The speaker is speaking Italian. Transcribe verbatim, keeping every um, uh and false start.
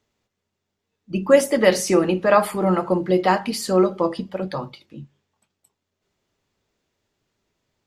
Di queste versioni però furono completati solo pochi prototipi.